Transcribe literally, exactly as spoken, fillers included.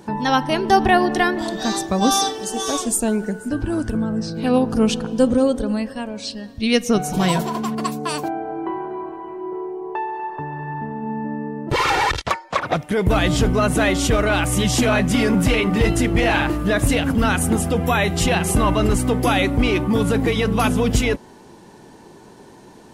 Навакем, доброе утро. Как спалось? Просыпайся, Санька. Доброе утро, малыш. Hello, крошка. Доброе утро, мои хорошие. Привет, соц моё. Открывай же глаза еще раз, еще один день для тебя. Для всех нас наступает час, снова наступает миг, музыка едва звучит.